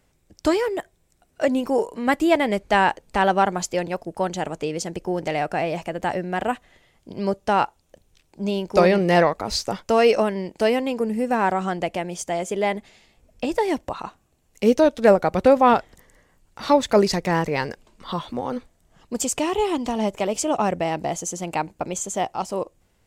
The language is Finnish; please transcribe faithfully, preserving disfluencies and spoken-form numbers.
Toi on, niin kuin, mä tiedän, että täällä varmasti on joku konservatiivisempi kuuntelija, joka ei ehkä tätä ymmärrä, mutta niin kuin, toi on nerokasta. Toi on, toi on niin kuin hyvää rahan tekemistä ja silleen, ei toi ole paha. Ei toi ole todellakaan paha, toi on vaan hauska lisä Kääriän hahmoon. Mutta siis Kääriähän tällä hetkellä, eikö sillä ole Airbnb:ssä se sen kämppä, missä se asuu?